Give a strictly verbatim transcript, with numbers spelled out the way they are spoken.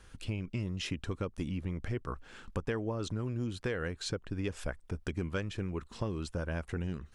Came in, she took up the evening paper, but there was no news there except to the effect that the convention would close that afternoon.